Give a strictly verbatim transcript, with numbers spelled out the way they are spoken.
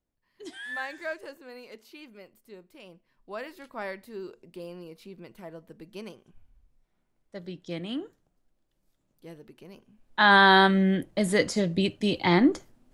Minecraft has many achievements to obtain. What is required to gain the achievement titled The Beginning? The Beginning? Yeah, The Beginning. Um, is it to beat the end?